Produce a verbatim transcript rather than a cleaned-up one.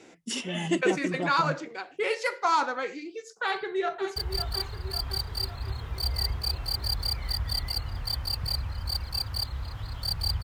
Yeah, because he's acknowledging that. Here's your father, right? He's cracking me up, cracking me up, cracking me up, cracking me up.